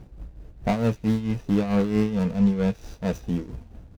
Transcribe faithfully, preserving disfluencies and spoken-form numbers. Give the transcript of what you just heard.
R S D, C R A, and N U S S U.